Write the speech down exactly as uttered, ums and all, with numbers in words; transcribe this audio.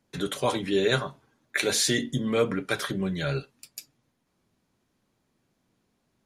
de Trois-Rivières, classé immeuble patrimonial.